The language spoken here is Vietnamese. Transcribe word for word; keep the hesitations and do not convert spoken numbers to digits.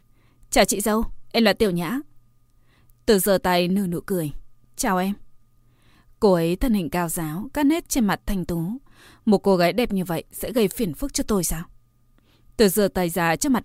Chào chị dâu, em là Tiểu Nhã. Từ giơ tay nở nụ cười. Chào em. Cô ấy thân hình cao ráo, các nét trên mặt thanh tú. Một cô gái đẹp như vậy sẽ gây phiền phức cho tôi sao? Từ giơ tay ra trước mặt